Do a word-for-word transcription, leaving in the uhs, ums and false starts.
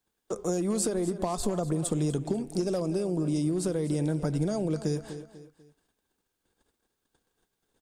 User ID password அப்படின்னு சொல்லி இருக்கும். இதில் வந்து உங்களுடைய யூசர் ஐடி என்னன்னு பார்த்தீங்கன்னா உங்களுக்கு